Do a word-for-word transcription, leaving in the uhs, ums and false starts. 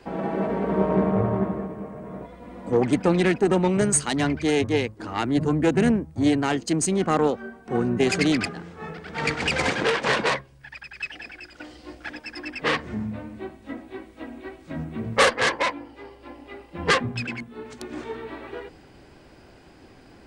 고깃덩이를 뜯어먹는 사냥개에게 감히 덤벼드는 이 날짐승이 바로 본대소리입니다.